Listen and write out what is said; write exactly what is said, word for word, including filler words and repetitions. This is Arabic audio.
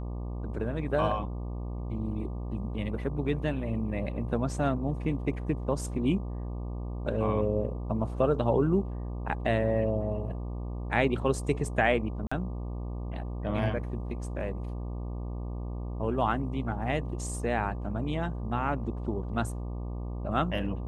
البرنامج ده اه. بي- يعني بحبه جدا، لان انت مثلا ممكن تكتب تاسك ليه. اه. آه فنفترض هقول له آه عادي خالص، تكست عادي تمام، يعني كأني تمام. بكتب تكست عادي. هقول له عندي ميعاد الساعة تمانية مع الدكتور مثلا، تمام. حلو.